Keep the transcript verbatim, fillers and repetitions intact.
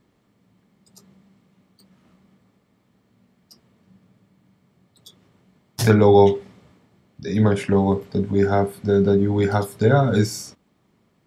the logo, the image logo that we have, the, that you we have there is